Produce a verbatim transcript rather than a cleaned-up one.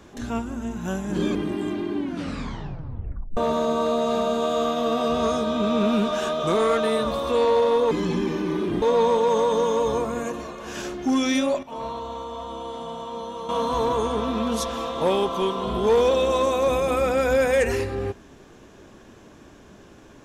Burning thorn, Lord, will your arms open wide?